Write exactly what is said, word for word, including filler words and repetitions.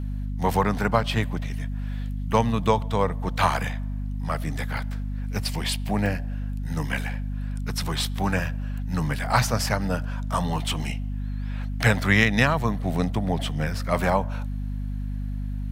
Mă vor întreba ce e cu tine. Domnul doctor cu tare m-a vindecat. Îți voi spune numele. Îți voi spune numele. Asta înseamnă a mulțumi. Pentru ei, neavând cuvântul mulțumesc, aveau